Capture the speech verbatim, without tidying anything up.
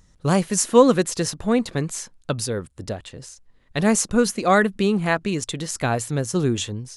"Life is full of its disappointments," observed the Duchess, "and I suppose the art of being happy is to disguise them as illusions."